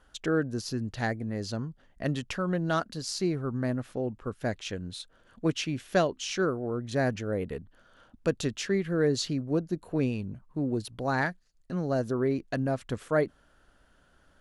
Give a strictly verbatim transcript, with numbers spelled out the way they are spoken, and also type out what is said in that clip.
stirred this antagonism and determined not to see her manifold perfections, which he felt sure were exaggerated, but to treat her as he would the queen, who was black and leathery enough to frighten